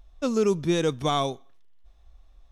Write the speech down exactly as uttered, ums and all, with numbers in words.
a little bit about